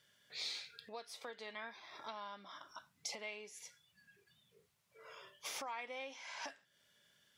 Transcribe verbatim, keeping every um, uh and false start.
What's for dinner? Um, today's Friday.